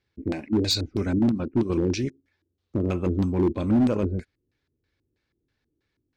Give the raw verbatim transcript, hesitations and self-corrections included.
i assessorament metodològic per al desenvolupament de les activitats.